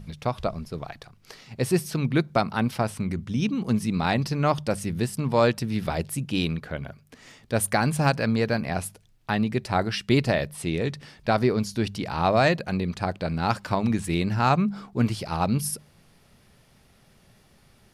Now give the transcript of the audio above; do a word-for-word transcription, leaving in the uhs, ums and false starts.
eine Tochter und so weiter. Es ist zum Glück beim Anfassen geblieben und sie meinte noch, dass sie wissen wollte, wie weit sie gehen könne. Das Ganze hat er mir dann erst einige Tage später erzählt, da wir uns durch die Arbeit an dem Tag danach kaum gesehen haben und ich abends